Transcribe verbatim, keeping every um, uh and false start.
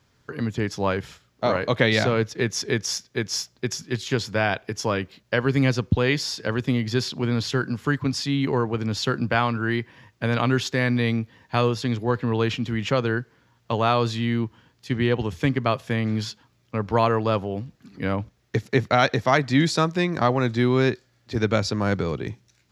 imitates life. Oh, right. Okay. Yeah. So it's it's it's it's it's it's just that. It's like everything has a place. Everything exists within a certain frequency or within a certain boundary, and then understanding how those things work in relation to each other allows you to be able to think about things on a broader level. You know, if if I if I do something, I want to do it to the best of my ability.